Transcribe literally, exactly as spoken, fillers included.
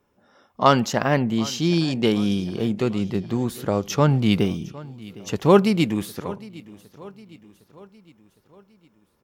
آنچه اندیشیده ای ای دو دیده دوست را چون دیده ای. چطور دیدی دوست رو؟